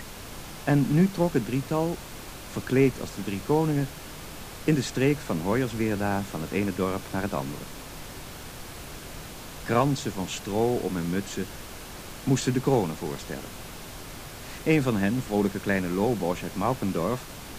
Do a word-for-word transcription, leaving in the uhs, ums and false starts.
En nu trok het drietal, verkleed als de drie koningen, in de streek van Hoyerswerda van het ene dorp naar het andere. Kransen van stro om hun mutsen moesten de kronen voorstellen. Een van hen, vrolijke kleine Lobosch uit Maukendorf,